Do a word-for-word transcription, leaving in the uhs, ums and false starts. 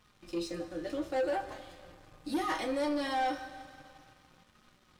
education a little further. Yeah, and then uh,